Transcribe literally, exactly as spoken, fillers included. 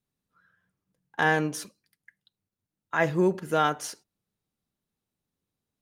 And I hope that